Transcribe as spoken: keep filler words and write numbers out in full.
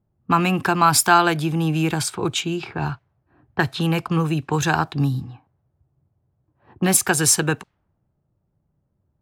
Maminka má stále divný výraz v očích a tatínek mluví pořád míň. Dneska ze sebe